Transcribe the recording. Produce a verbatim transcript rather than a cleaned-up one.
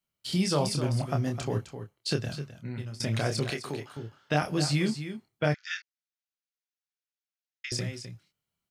he's also he's been also a mentor, mentor to them, to them. Mm-hmm. You know, saying, guys, okay, guys, cool. okay, cool. That was that you, was you back then. Amazing. Amazing.